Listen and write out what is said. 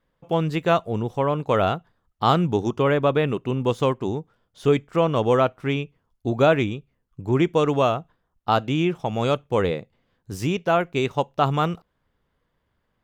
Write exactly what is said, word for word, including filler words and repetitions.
পঞ্জিকা অনুসৰণ কৰা আন বহুতৰে বাবে নতুন বছৰটো চৈত্ৰ নৱৰাত্ৰি, উগাড়ি, গুড়ি পড়ৱা আদিৰ সময়ত পৰে, যি তাৰ কেইসপ্তাহমান